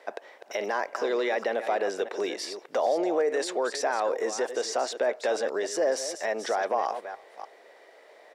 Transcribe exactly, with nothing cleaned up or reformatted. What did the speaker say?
and not clearly identified as the police. The only way this works out is if the suspect doesn't resist and drive off.